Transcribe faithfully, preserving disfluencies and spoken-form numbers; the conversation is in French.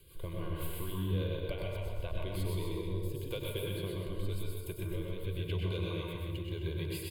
comme un free euh, pass, taper sur les... Puis toi, tu fais des choses un peu, ça, c'était plus là, il fait des jokes de nains, des jokes de